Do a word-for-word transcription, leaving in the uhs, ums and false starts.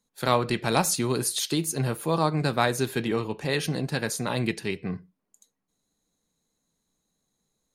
Frau de Palacio ist stets in hervorragender Weise für die europäischen Interessen eingetreten.